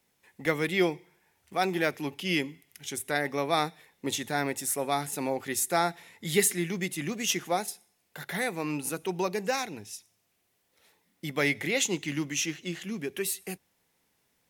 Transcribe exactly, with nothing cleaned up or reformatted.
говорил. Евангелие от Луки, шестая глава, мы читаем эти слова самого Христа. «Если любите любящих вас, какая вам за то благодарность? Ибо и грешники, любящих их, любят». То есть это